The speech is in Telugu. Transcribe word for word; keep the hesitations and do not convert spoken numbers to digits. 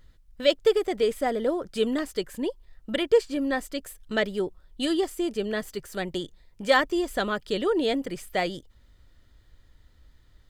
వ్యక్తిగత దేశాలలో జిమ్నాస్టిక్స్ని బ్రిటిష్ జిమ్నాస్టిక్స్ మరియు యుఎస్ఎ జిమ్నాస్టిక్స్ వంటి జాతీయ సమాఖ్యలు నియంత్రిస్తాయి.